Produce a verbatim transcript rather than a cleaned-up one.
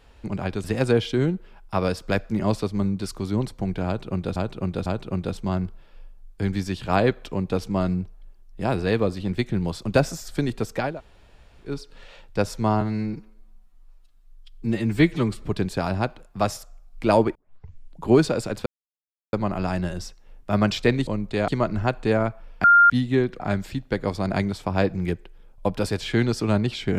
und halte es sehr, sehr schön, aber es bleibt nie aus, dass man Diskussionspunkte hat und das hat und das hat und dass man irgendwie sich reibt und dass man ja selber sich entwickeln muss. Und das ist, finde ich, das Geile ist, dass man ein Entwicklungspotenzial hat, was, glaube ich, größer ist, als wenn man alleine ist. Weil man ständig und der jemanden hat, der spiegelt, einem Feedback auf sein eigenes Verhalten gibt. Ob das jetzt schön ist oder nicht schön.